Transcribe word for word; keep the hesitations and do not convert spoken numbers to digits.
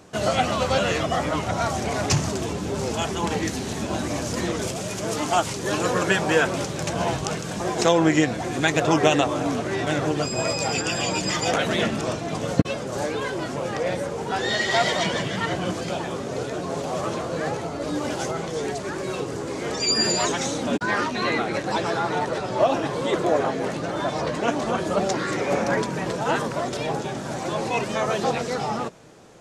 Saul begin. Man ka tulga na. Man ka tulga. Oh,